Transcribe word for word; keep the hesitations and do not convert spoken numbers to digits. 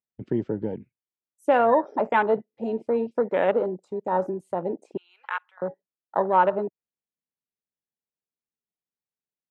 Free for Good? So I founded Pain Free for Good in two thousand seventeen after a lot of